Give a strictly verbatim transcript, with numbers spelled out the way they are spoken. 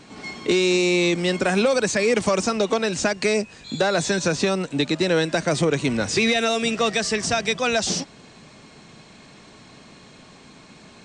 Y mientras logre seguir forzando con el saque, da la sensación de que tiene ventaja sobre Gimnasia. Viviano Domingo que hace el saque con la...